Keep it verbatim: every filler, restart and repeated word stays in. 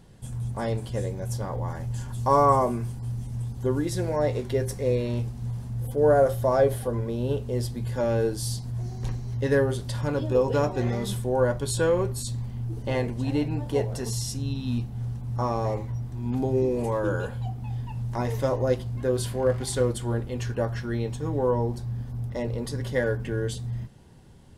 I am kidding. That's not why. Um, the reason why it gets a four out of five from me is because there was a ton of build-up in those four episodes, and we didn't get to see um, more. I felt like those four episodes were an introductory into the world and into the characters,